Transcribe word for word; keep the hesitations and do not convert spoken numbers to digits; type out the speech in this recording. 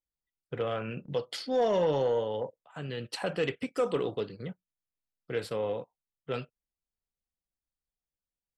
그런 뭐 투어 하는 차들이 픽업을 오거든요. 그래서 그런